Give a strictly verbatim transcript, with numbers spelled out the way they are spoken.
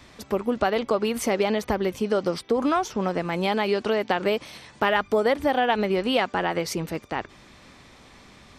Por culpa del COVID se habían establecido dos turnos, uno de mañana y otro de tarde, para poder cerrar a mediodía para desinfectar.